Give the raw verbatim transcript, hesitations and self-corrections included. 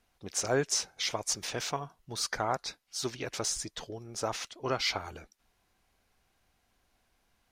mit Salz, schwarzem Pfeffer, Muskat sowie etwas Zitronensaft oder Schale.